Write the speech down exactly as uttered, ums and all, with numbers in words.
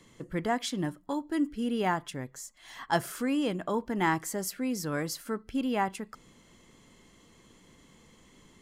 the production of Open Pediatrics, a free and open access resource for pediatric